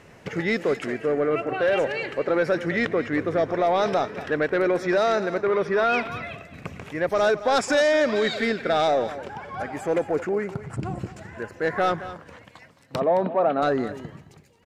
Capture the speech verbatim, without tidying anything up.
Chuyito, Chuyito devuelve el portero, otra vez al Chuyito, Chuyito se va por la banda, le mete velocidad, le mete velocidad, tiene para el pase, muy filtrado, aquí solo Pochuy, despeja, balón para nadie.